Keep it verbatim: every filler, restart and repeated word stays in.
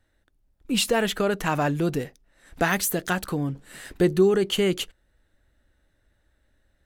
بیشترش کار تولده. به عکس دقت کن. به دور کیک